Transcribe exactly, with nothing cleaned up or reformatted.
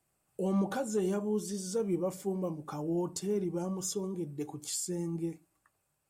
Omukazi eyabuuzizza bye bafumba mu kawooteeri baamusongedde ku kisenge.